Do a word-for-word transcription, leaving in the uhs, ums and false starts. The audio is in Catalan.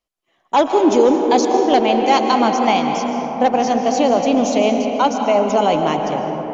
El conjunt es complementa amb els nens, representació dels innocents als peus de la imatge.